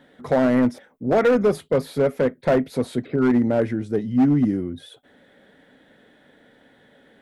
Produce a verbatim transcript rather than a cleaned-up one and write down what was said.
clients. What are the specific types of security measures that you use?